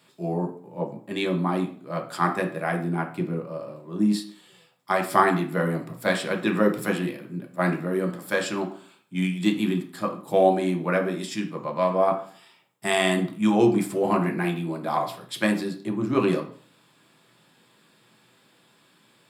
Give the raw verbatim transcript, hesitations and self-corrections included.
or, or any of my uh, content that I did not give a, a release, I find it very unprofessional. I did very professionally. I find it very unprofessional. You, you didn't even call me, whatever issues, blah, blah, blah, blah. And you owed me four hundred ninety-one dollars for expenses. It was really a